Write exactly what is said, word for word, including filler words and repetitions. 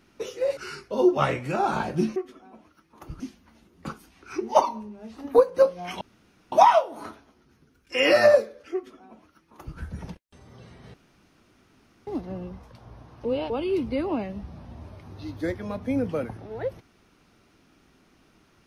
Oh my God. Whoa. What the? Whoa. Eh. What are you doing? Just drinking my peanut butter. What?